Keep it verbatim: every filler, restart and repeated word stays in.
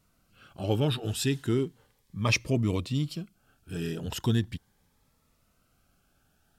En revanche, on sait que Mach Pro Bureautique, et on se connaît depuis